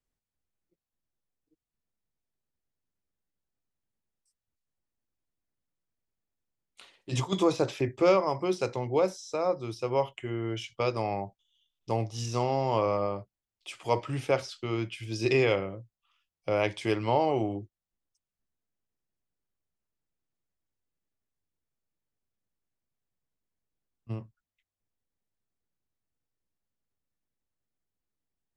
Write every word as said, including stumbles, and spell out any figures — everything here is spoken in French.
Et du coup, toi, ça te fait peur un peu, ça t'angoisse, ça, de savoir que, je sais pas, dans, dans dix ans, euh, tu pourras plus faire ce que tu faisais euh, euh, actuellement ou... Hmm.